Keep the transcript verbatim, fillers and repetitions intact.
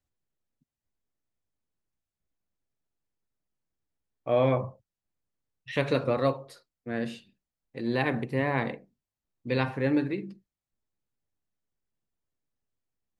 اه، شكلك قربت. ماشي. اللاعب بتاعي بيلعب في ريال مدريد.